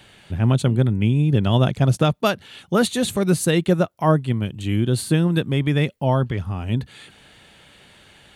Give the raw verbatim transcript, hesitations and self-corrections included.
how much I'm going to need and all that kind of stuff. But let's just, for the sake of the argument, Jude, assume that maybe they are behind.